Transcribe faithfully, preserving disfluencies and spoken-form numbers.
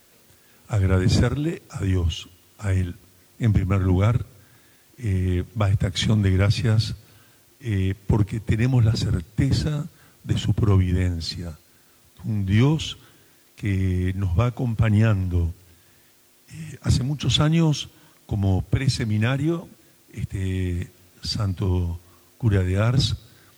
Agradecerle a Dios, a Él. En primer lugar, eh, va esta acción de gracias eh, porque tenemos la certeza de su providencia. Un Dios que nos va acompañando. Eh, hace muchos años, como preseminario, este santo cura de Ars